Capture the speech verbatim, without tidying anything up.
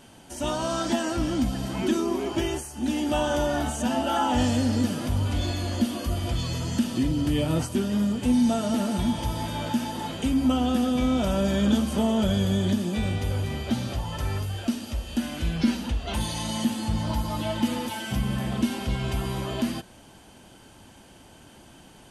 Sagen, du bist niemals allein. In mir hast du immer, immer einen Freund.